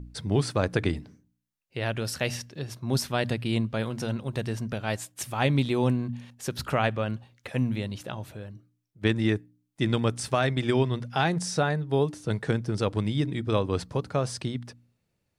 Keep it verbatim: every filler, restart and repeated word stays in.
Es muss weitergehen. Ja, du hast recht, es muss weitergehen. Bei unseren unterdessen bereits zwei Millionen Subscribern können wir nicht aufhören. Wenn ihr die Nummer zwei Millionen und eins sein wollt, dann könnt ihr uns abonnieren, überall wo es Podcasts gibt.